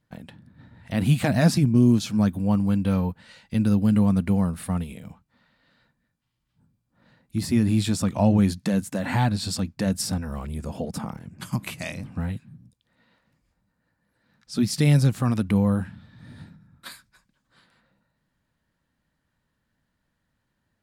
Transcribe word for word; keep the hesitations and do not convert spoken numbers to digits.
And he kind of, as he moves from like one window into the window on the door in front of you, you see that he's just like always dead. That hat is just like dead center on you the whole time. Okay. Right. So he stands in front of the door.